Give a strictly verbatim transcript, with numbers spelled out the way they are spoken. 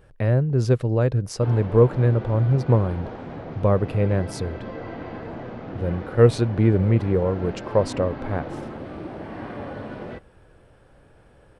And, as if a light had suddenly broken in upon his mind, Barbicane answered, "Then cursed be the meteor which crossed our path."